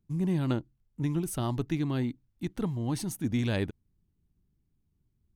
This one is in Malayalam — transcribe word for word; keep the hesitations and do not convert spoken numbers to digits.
എങ്ങനെയാണ് നിങ്ങൾ സാമ്പത്തികമായി ഇത്ര മോശം സ്ഥിതിയിലായത്?